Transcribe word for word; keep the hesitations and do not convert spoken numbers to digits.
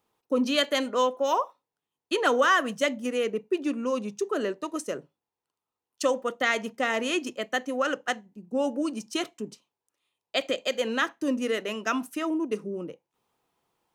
ko njiyaten ɗo ko ina wawi jaggirede pijirloji cukalel tokosel cowpotaji kareji e tatiwal ɓaddi goɓuji certudi ete eɗen nattodire ɗe ngam fewnude hunde